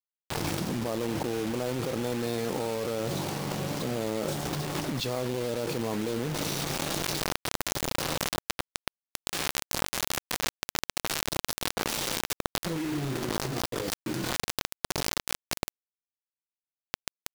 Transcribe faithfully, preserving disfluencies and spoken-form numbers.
बालों को मुलायम करने में और झाग वगैरह के मामले में।